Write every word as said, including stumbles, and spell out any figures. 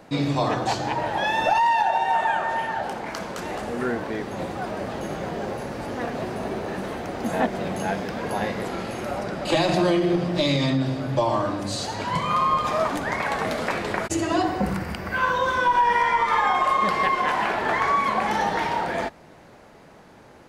heart. Rude people. Catherine Ann Barnes. Please come up.